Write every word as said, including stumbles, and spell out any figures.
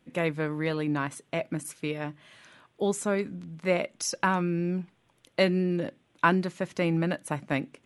It gave a really nice atmosphere. Also that um, in under fifteen minutes, I think,